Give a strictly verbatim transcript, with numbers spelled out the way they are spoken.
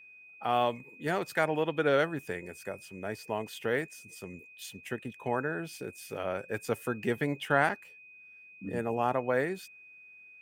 Um, you know, it's got a little bit of everything. It's got some nice long straights and some some tricky corners. It's uh, it's a forgiving track mm-hmm. in a lot of ways.